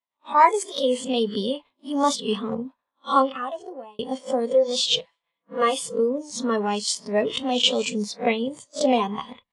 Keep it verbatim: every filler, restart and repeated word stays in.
Hard as the case may be, you must be hung, hung out of the way of further mischief. My spoons, my wife's throat, my children's brains demand that.